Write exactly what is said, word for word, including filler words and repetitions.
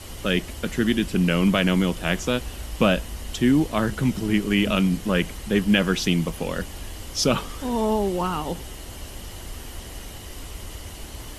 like attributed to known binomial taxa, but two are completely un like they've never seen before. So. Oh wow.